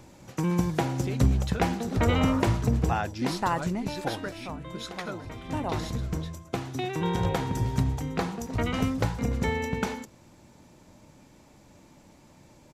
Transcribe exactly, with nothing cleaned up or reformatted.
Pagine. Pagine. Fogli. Parole.